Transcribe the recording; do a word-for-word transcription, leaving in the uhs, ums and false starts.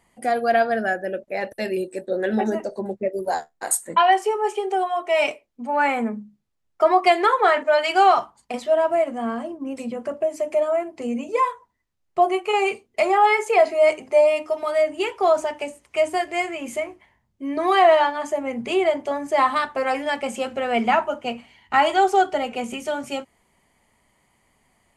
que algo era verdad de lo que ella te dijo y que tú en el Pues, momento como que dudaste. a veces yo me siento como que, bueno, como que no mal, pero digo, eso era verdad. Ay, mire, yo que pensé que era mentira y ya. Porque es que ella va a decir eso y de, de como de diez cosas que, que se te dicen, nueve van a ser mentira. Entonces, ajá, pero hay una que siempre es verdad, porque hay dos o tres que sí son siempre.